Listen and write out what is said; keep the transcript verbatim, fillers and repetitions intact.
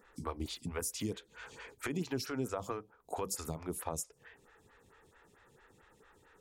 über mich investiert. Finde ich eine schöne Sache, kurz zusammengefasst.